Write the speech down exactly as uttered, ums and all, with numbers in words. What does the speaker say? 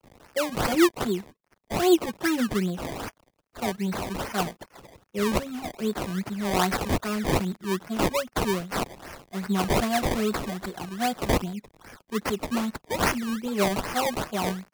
Oh, Beatty, thank you kindness, said Missus Hunt, raising her apron to her wife's astonishment with tears, as Marcella played for the advertisement, which it might possibly be their wholesale